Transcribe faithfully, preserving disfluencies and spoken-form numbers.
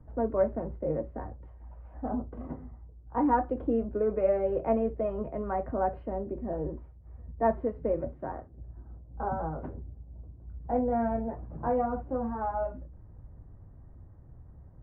It's my boyfriend's favorite scent. So I have to keep blueberry, anything in my collection because that's his favorite scent. Um, and then I also have